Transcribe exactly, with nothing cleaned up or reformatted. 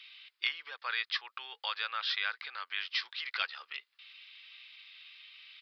এই ব্যাপারে ছোট অজানা শেয়ার কেনা বেশ ঝুঁকির কাজ হবে।